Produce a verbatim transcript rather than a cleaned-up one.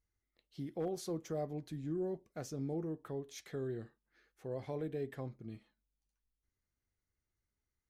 He also travelled to Europe as a motor coach courier for a holiday company.